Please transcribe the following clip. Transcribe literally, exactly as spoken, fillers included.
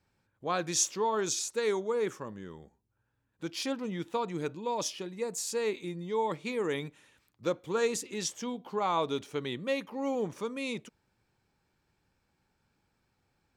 while destroyers stay away from you. The children you thought you had lost shall yet say in your hearing, the place is too crowded for me. Make room for me to